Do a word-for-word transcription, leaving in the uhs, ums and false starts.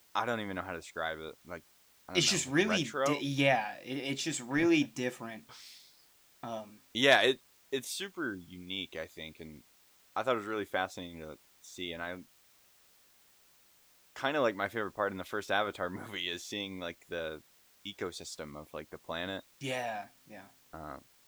I don't even know how to describe it. Like, I don't it's know, just really, di- yeah, it, it's just really different. Um, yeah, it it's super unique, I think, and I thought it was really fascinating to see, and I kind of like my favorite part in the first Avatar movie is seeing like the ecosystem of like the planet. Yeah, yeah. Um,